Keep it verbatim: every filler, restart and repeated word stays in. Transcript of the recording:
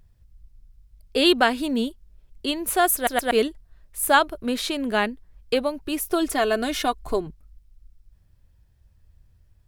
এই বাহিনী INSAS rifle, sub machine gun এবং পিস্তল চালানোয় সক্ষম।